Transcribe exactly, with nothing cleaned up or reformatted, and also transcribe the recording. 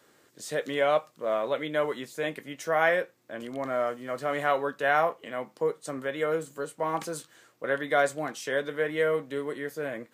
just hit me up. Uh, let me know what you think. If you try it and you want to, you know, tell me how it worked out, you know, put some videos, responses, whatever you guys want. Share the video. Do what your thing.